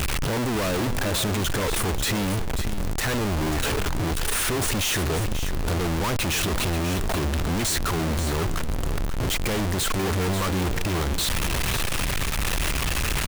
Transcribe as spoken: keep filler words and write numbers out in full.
On the way, passengers got for tea, tannin water with filthy sugar and a whitish-looking liquid miscalled milk, which gave this water a muddy appearance.